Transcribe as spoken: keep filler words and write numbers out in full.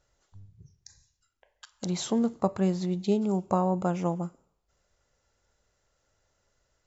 рисунок по произведению у павла бажова